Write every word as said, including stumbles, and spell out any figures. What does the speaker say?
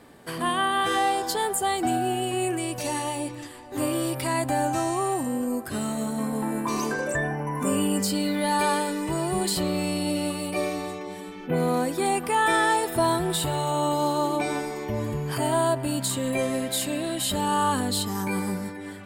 还站在你离开离开的路口，你既然无心，我也该放手，何必痴痴傻傻